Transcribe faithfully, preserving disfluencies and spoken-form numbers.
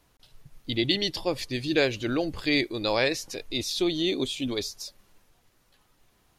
Il est limitrophe des villages de Lompré au nord-est et Sohier au sud-ouest.